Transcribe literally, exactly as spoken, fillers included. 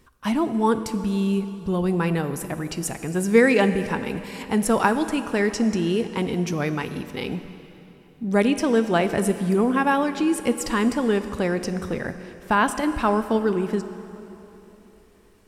I don't want to be blowing my nose every two seconds. It's very unbecoming. And so I will take Claritin D and enjoy my evening. Ready to live life as if you don't have allergies? It's time to live Claritin Clear. Fast and powerful relief is